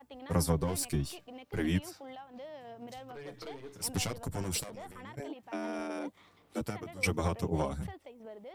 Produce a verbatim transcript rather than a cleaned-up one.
Розводовський, привіт. З початку повномасштабної війни до тебе дуже багато уваги.